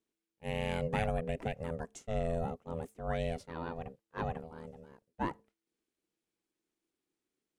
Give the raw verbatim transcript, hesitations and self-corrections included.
And Baylor would be pick number two. Oklahoma three is how I would have I would have lined them up. But